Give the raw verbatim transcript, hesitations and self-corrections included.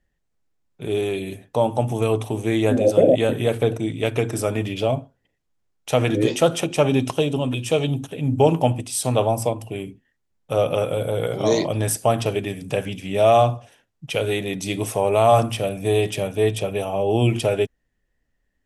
euh, qu'on qu'on pouvait retrouver il y a des années, il y a, il y a quelques, il y a quelques années déjà. Tu avais de, tu, Oui, as- tu, tu avais de très grandes, tu avais une, une bonne compétition d'avance entre, euh, euh, euh, euh, en oui, en Espagne, tu avais des David Villa, tu avais les Diego Forlán, tu avais, tu avais, tu avais Raúl, tu avais